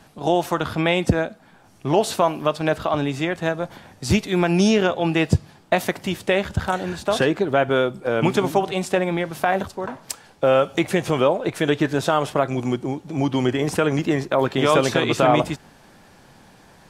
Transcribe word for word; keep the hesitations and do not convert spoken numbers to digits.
rol voor de gemeente, los van wat we net geanalyseerd hebben? Ziet u manieren om dit effectief tegen te gaan in de stad? Zeker. Wij hebben, um, Moeten bijvoorbeeld instellingen meer beveiligd worden? Uh, ik vind van wel. Ik vind dat je het in samenspraak moet, moet, moet doen met de instelling. Niet in elke instelling kan betalen.